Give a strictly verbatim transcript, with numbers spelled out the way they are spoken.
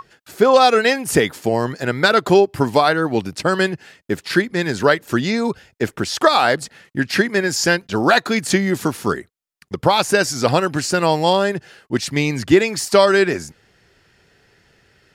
Fill out an intake form, and a medical provider will determine if treatment is right for you. If prescribed, your treatment is sent directly to you for free. The process is one hundred percent online, which means getting started is